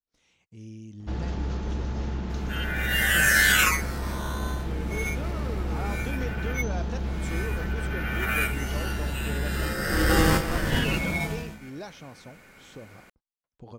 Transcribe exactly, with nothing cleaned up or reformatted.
Et la... Alors deux mille deux, à plat de couture, plus que le double des autres. Donc, euh, la, la chanson sera, pour